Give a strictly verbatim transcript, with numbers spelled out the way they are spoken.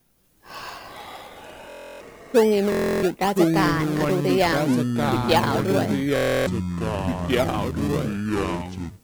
พรุ่งนี้มันหยุดราชการรู้หรือยังหยุดยาวด้วยหยุดยาวด้วย